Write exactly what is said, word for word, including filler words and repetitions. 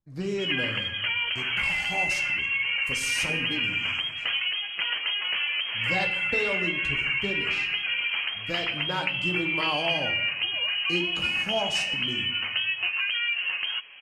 Then, man, it cost me for so many years. That failing to finish, that not giving my all, it cost me